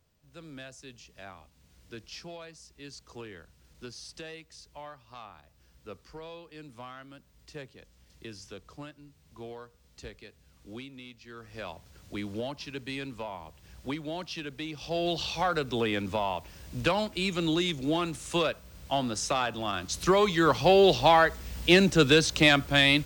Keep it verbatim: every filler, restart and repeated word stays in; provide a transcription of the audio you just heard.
the message out. The choice is clear. The stakes are high. The pro-environment ticket is the Clinton-Gore ticket. We need your help. We want you to be involved. We want you to be wholeheartedly involved. Don't even leave one foot on the sidelines. Throw your whole heart into this campaign.